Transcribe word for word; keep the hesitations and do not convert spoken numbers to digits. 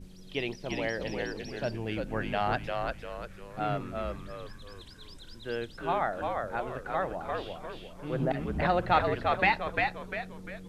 getting somewhere getting somewhere and then suddenly, suddenly we're not. We're not. Um, um, the car, the car out of the car wash. When that, when that helicopter, helicopter, bat, bat, bat, bat, bat,